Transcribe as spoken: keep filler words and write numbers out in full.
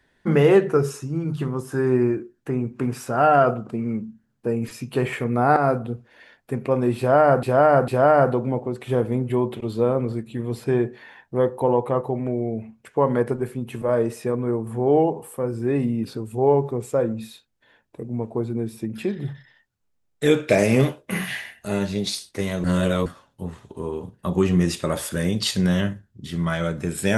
Meta, assim, que você tem pensado, tem, tem se questionado, tem planejado, já, já, alguma coisa que já vem de outros anos e que você vai colocar como, tipo, a meta definitiva, ah, esse ano eu vou fazer isso, eu vou alcançar isso. Tem alguma coisa nesse sentido? Eu tenho, a gente tem agora o- o- o- alguns meses pela frente, né? De maio a dezembro.